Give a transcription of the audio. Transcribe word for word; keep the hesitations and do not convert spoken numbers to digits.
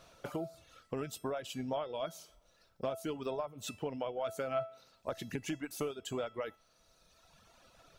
or inspiration in my life, and I feel with the love and support of my wife Anna, I can contribute further to our great